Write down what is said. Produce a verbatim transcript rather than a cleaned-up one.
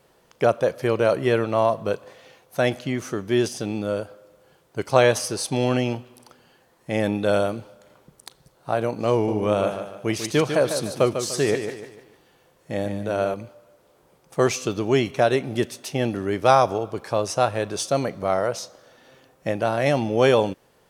got that filled out yet or not, but thank you for visiting the, the class this morning. And um, I don't know, uh, we, we still, still have, have some, some folks, folks sick. sick. And um, first of the week, I didn't get to attend a revival because I had the stomach virus, and I am well.